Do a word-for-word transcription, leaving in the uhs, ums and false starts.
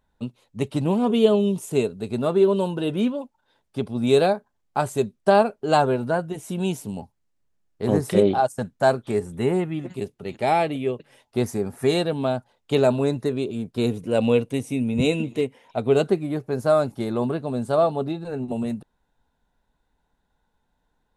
de que no había un ser, de que no había un hombre vivo que pudiera aceptar la verdad de sí mismo. Es Ok, decir, aceptar que es débil, que es precario, que se enferma, que la muerte, vi- que la muerte es inminente. Acuérdate que ellos pensaban que el hombre comenzaba a morir en el momento